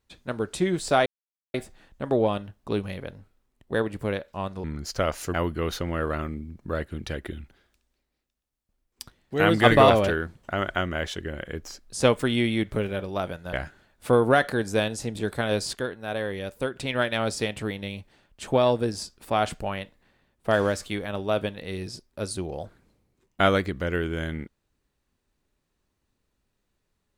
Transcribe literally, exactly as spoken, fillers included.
Number two, Scythe. Number one, Gloomhaven. Where would you put it on the list? It's tough. For me, I would go somewhere around Raccoon Tycoon. Where I'm going to go after... I'm, I'm actually going to... It's So for you, you'd put it at eleven then. Yeah. For records then, it seems you're kind of skirting that area. thirteen right now is Santorini. twelve is Flashpoint, Fire Rescue, and eleven is Azul. I like it better than